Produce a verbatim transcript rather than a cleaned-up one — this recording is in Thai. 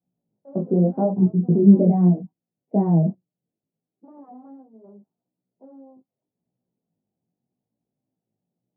โอเค เข้าทาง security ก็ได้ ใช่ น่ารักมากเลย เออ